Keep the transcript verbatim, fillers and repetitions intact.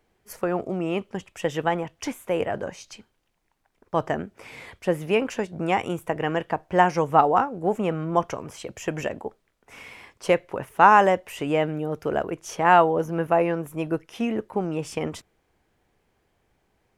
swoją umiejętność przeżywania czystej radości. Potem przez większość dnia instagramerka plażowała, głównie mocząc się przy brzegu. Ciepłe fale przyjemnie otulały ciało, zmywając z niego kilkumiesięczne